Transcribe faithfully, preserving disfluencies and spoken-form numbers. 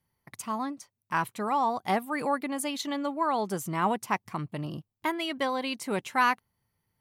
Talent? After all, every organization in the world is now a tech company, and the ability to attract